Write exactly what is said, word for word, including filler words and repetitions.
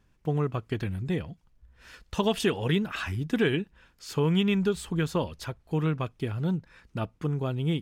뽕을 받게 되는데요. 턱없이 어린 아이들을 성인인 듯 속여서 작고를 받게 하는 나쁜 관행이